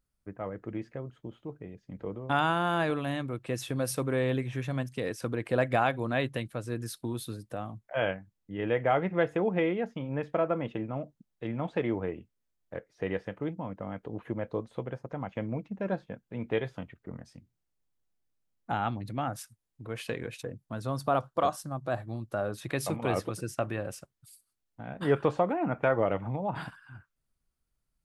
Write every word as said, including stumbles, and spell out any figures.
e tal. É por isso que é o discurso do rei, assim, todo. Ah, eu lembro que esse filme é sobre ele, justamente que é sobre que ele é gago, né? E tem que fazer discursos e tal. É. E ele é gago e vai ser o rei, assim, inesperadamente. Ele não, ele não seria o rei. É, seria sempre o irmão. Então é, o filme é todo sobre essa temática. É muito interessante, interessante o filme, assim. Ah, muito massa. Gostei, gostei. Mas vamos para a próxima pergunta. Eu fiquei Vamos lá. surpreso Eu que tô, você sabia essa. é, e eu tô só ganhando até agora. Vamos lá.